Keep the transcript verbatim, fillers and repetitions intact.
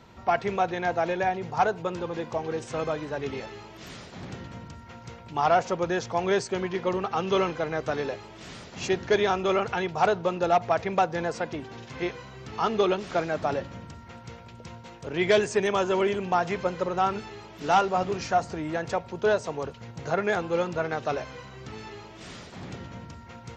पाठिंबा देण्यात आलेला आहे आणि भारत बंदमध्ये काँग्रेस सहभागी झालेली आहे। महाराष्ट्र प्रदेश काँग्रेस कमिटीकडून आंदोलन करण्यात आलेलं आहे। शेतकरी आंदोलन आणि भारत बंदला पाठिंबा देण्यासाठी हे आंदोलन करण्यात आले। रिगल सिनेमाजवळील माजी पंतप्रधान लाल बहादूर शास्त्री यांच्या पुतळ्यासमोर धरणे आंदोलन धरण्यात आले।